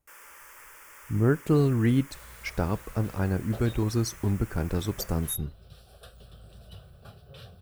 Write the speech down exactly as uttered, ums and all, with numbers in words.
Myrtle Reed starb an einer Überdosis unbekannter Substanzen.